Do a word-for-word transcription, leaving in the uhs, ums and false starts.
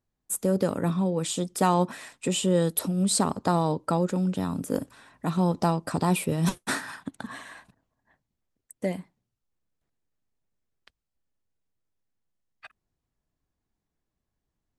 Studio，然后我是教就是从小到高中这样子，然后到考大学。对，